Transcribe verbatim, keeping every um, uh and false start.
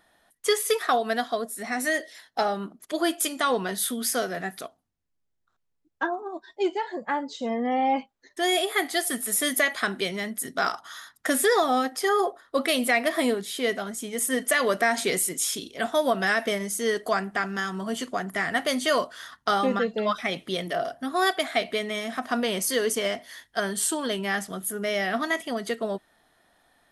就幸好我们的猴子它是嗯、呃不会进到我们宿舍的那种。哦，你这样很安全诶。对，因为它就是只是在旁边这样子吧。可是我就我跟你讲一个很有趣的东西，就是在我大学时期，然后我们那边是关丹嘛，我们会去关丹那边就有呃蛮对对对，多海边的，然后那边海边呢，它旁边也是有一些嗯树林啊什么之类的。然后那天我就跟我